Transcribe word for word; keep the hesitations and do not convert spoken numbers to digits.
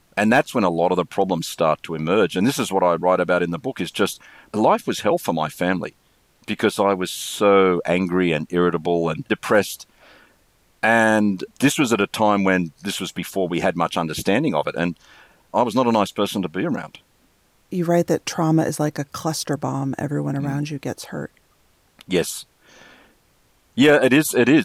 And that's when a lot of the problems start to emerge. And this is what I write about in the book, is just life was hell for my family because I was so angry and irritable and depressed. And this was at a time when this was before we had much understanding of it. And I was not a nice person to be around. You write that trauma is like a cluster bomb. Everyone around mm. you gets hurt. Yes. Yeah, it is. It is.